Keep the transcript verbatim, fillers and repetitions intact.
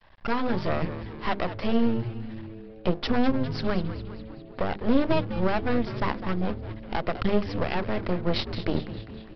Gallagher had obtained a twin swing that limited whoever sat on it at the place wherever they wished to be.